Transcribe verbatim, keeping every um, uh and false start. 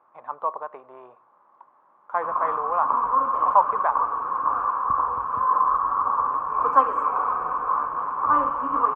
เห็นทำตัวปกติดีใครจะไปรู้ล่ะว่าเขาคิดแบบ